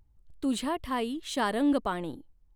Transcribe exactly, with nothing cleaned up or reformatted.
तुझ्या ठायी शार्ङगपाणी।